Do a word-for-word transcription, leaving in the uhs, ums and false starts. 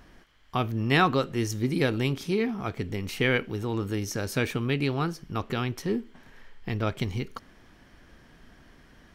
I've now got this video link here. I could then share it with all of these uh, social media ones, not going to, and I can hit